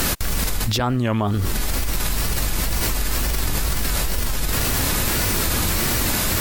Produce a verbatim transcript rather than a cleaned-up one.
Can Yaman.